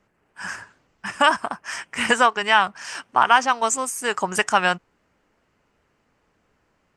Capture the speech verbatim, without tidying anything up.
그래서 그냥 마라샹궈 소스 검색하면